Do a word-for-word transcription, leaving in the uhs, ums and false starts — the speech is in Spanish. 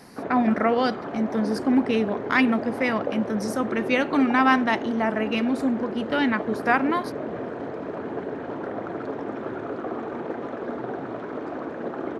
a un robot. Entonces como que digo, ay no, qué feo. Entonces o prefiero con una banda y la reguemos un poquito en ajustarnos.